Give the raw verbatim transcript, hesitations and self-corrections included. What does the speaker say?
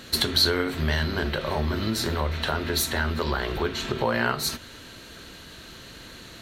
Observe men and omens in order to understand the language, the boy asked.